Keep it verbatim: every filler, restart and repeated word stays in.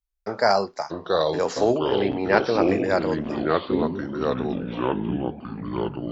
Tanca Alta, però fou eliminat en la primera ronda.